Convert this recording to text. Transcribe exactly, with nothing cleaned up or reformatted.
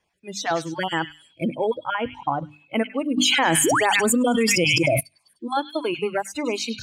Michelle's lamp, an old iPod, and a wooden chest that was a Mother's Day gift. Luckily, the restoration